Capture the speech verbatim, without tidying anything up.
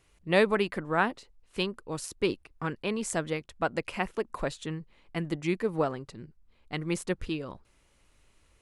Nobody could write, think or speak on any subject but the Catholic question and the Duke of Wellington and Mister Peel.